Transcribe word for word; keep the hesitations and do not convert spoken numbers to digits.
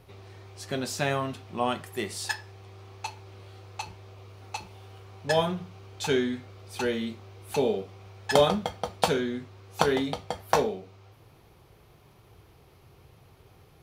It's going to sound like this. One, two, three, four. One, two, three, four.